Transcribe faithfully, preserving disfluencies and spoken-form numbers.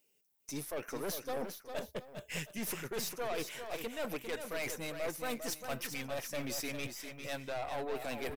DeForcristo? DeForcristo? I, I can never get Frank's name. Frank, just punch me next time you see me, and uh, I'll work on getting